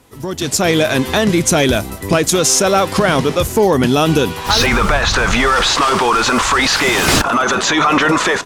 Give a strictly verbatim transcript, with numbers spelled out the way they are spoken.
Roger Taylor and Andy Taylor played to a sellout crowd at the Forum in London. See the best of Europe's snowboarders and free skiers and over two hundred fifty